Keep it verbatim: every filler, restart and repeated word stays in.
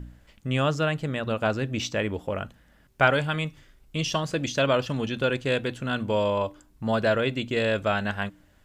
نیاز دارن که مقدار غذای بیشتری بخورن. برای همین این شانس بیشتر براشون وجود داره که بتونن با مادرای دیگه و نهنگ